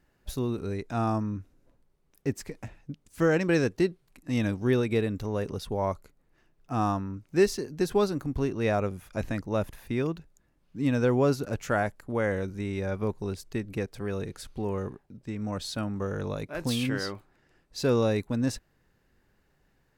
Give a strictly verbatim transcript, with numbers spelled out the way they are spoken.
Absolutely. Um, it's for anybody that did, you know, really get into Lightless Walk. Um, this this wasn't completely out of, I think, left field. You know, there was a track where the uh, vocalist did get to really explore the more somber, like, That's cleans. True. So, like, when this